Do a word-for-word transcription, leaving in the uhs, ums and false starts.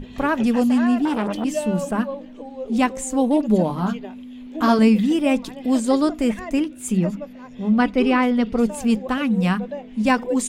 Справді вони не вірять в Ісуса як свого Бога, але вірять у золотих тельців, в матеріальне процвітання, як у